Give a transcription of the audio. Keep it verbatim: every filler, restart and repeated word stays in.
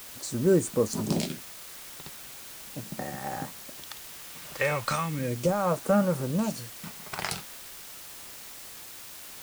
It's really supposed to be. They'll call me a guy of thunder for nothing.